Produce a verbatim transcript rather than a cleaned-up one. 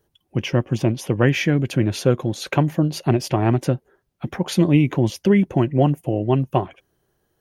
which represents the ratio between a circle's circumference and its diameter, approximately equals three point one four one five.